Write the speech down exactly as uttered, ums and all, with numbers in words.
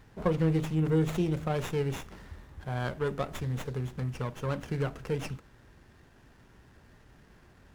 I was going to go to university, and the fire service uh, wrote back to me and said there was no job, so I went through the application